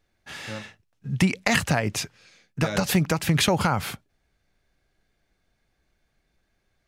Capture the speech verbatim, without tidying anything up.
Ja. Die echtheid, dat, ja. dat, vind ik, dat vind ik zo gaaf.